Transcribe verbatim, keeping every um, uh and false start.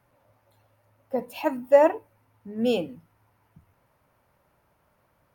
كتحذر من